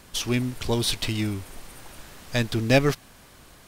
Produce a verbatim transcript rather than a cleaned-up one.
swim closer to you, and to never